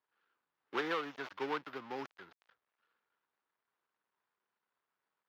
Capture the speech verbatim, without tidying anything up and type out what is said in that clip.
Well, you just go into the motions.